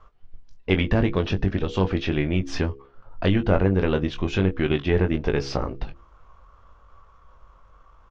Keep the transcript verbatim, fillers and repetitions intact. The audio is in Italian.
Evitare i concetti filosofici all'inizio aiuta a rendere la discussione più leggera ed interessante.